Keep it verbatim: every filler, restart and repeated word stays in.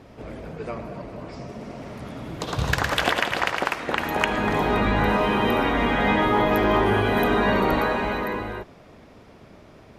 Bedankt.